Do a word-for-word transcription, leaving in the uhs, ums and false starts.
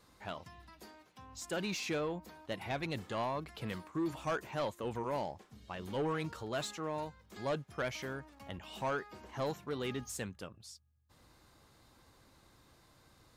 health. Studies show that having a dog can improve heart health overall by lowering cholesterol, blood pressure, and heart health-related symptoms.